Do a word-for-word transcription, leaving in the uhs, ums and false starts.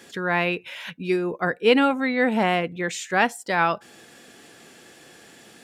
right? You are in over your head. You're stressed out.